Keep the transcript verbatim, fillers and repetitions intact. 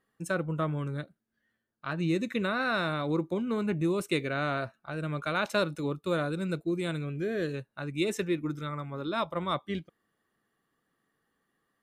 மின்சார புண்டாமோனுங்க. அது எதுக்குன்னா, ஒரு பொண்ணு வந்து டிவோர்ஸ் கேட்கிறா. அது நம்ம கலாச்சாரத்துக்கு ஒத்து வராதுன்னு இந்த கூதியானுங்க வந்து அதுக்கு ஏ சர்டிபிகேட் குடுத்துருக்காங்களாம் முதல்ல. அப்புறமா அப்பீல்